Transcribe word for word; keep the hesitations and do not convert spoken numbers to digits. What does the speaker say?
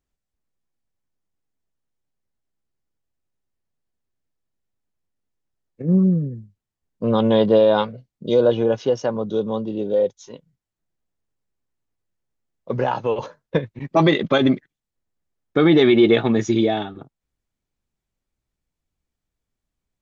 Mm, non ne ho idea. Io e la geografia siamo due mondi diversi. Oh, bravo. Poi, mi poi- poi mi devi dire come si chiama.